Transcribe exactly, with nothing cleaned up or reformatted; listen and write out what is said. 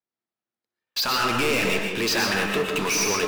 Sanan geeni lisääminen tutkimussuunnitelmaan